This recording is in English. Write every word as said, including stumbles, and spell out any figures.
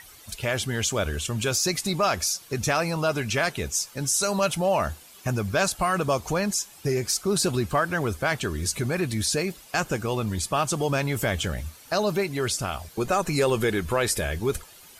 Cashmere sweaters from just sixty bucks, Italian leather jackets, and so much more. And the best part about Quince, they exclusively partner with factories committed to safe, ethical, and responsible manufacturing. Elevate your style without the elevated price tag with